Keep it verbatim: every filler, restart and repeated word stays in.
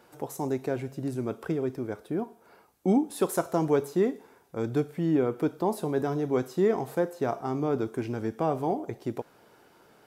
pour cent des cas, j'utilise le mode priorité ouverture. Ou sur certains boîtiers, euh, depuis euh, peu de temps, sur mes derniers boîtiers, en fait, il y a un mode que je n'avais pas avant et qui est